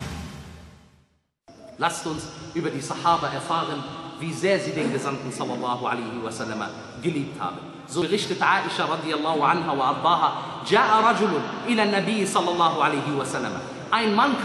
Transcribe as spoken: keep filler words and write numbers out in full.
Lasst uns über die Sahaba erfahren, wie sehr sie den Gesandten sallallahu alaihi wasallam geliebt haben. So berichtet Aisha radiallahu anha wa ardaha, Ja'a rajulun ila an-Nabi sallallahu alaihi wasallam. Ein Mann